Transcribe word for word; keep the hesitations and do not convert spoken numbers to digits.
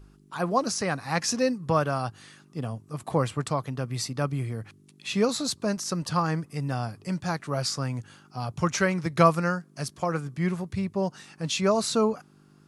I want to say on accident, but, uh, you know, of course, we're talking W C W here. She also spent some time in uh, Impact Wrestling, uh, portraying the Governor as part of the Beautiful People, and she also